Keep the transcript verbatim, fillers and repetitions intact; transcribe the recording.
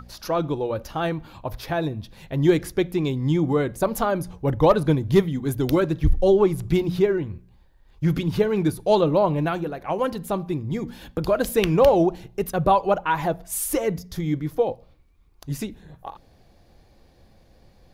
struggle or a time of challenge and you're expecting a new word, sometimes what God is going to give you is the word that you've always been hearing. You've been hearing this all along and now you're like, I wanted something new. But God is saying, no, it's about what I have said to you before. You see,